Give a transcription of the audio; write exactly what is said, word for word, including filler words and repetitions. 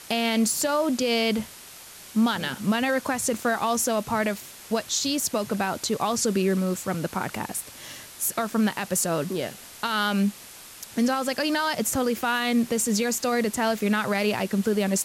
And so did Mana. Mana requested for also a part of what she spoke about to also be removed from the podcast or from the episode. Yeah. Um, and so I was like, oh, you know what? It's totally fine. This is your story to tell. If you're not ready, I completely understand.